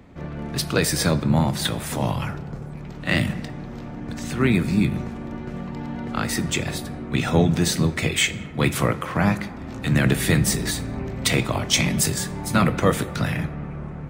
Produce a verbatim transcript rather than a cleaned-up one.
This place has held them off so far. And, with three of you, I suggest we hold this location, wait for a crack in their defenses, take our chances. It's not a perfect plan,